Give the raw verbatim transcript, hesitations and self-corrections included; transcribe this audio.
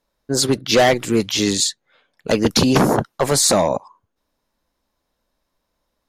Mountains with jagged ridges like the teeth of a saw.